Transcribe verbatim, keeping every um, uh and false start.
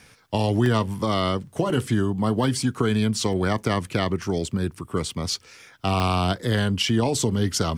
Oh, we have uh, quite a few. My wife's Ukrainian, so we have to have cabbage rolls made for Christmas. Uh, and she also makes a,